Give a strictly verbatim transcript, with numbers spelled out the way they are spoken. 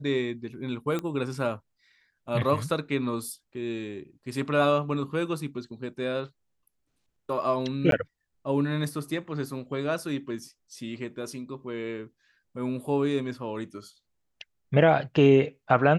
de, de- en el juego, gracias a, a Ujú. Rockstar que nos, que, que siempre daba buenos juegos y pues con G T A to- aún, Claro. aún en estos tiempos es un juegazo y pues sí, G T A cinco fue, fue un hobby de mis favoritos. Mira, que hablando